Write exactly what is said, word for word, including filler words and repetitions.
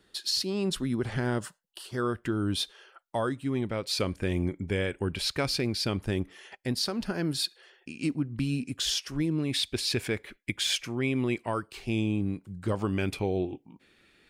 scenes where you would have characters arguing about something that, or discussing something, and sometimes it would be extremely specific, extremely arcane governmental